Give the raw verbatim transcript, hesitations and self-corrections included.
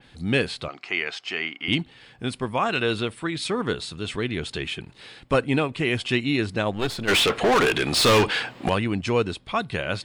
missed on K S J E, and it's provided as a free service of this radio station. But, you know, K S J E is now listener-supported, and so while you enjoy this podcast,